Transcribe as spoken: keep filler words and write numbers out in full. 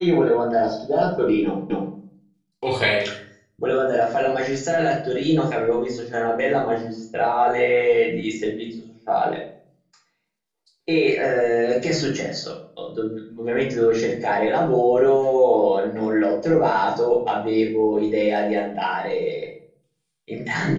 Io volevo andare a studiare a Torino, Ok, volevo andare a fare la magistrale a Torino, che avevo visto c'era una bella magistrale di servizio sociale. E eh, che è successo? Ho dov- ovviamente dovevo cercare lavoro, non l'ho trovato, avevo idea di andare in,